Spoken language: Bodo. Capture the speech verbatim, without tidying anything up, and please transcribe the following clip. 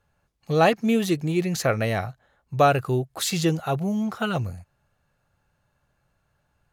लाइभ मिउजिकनि रिंसारनाया बारखौ खुसिजों आबुं खालामो।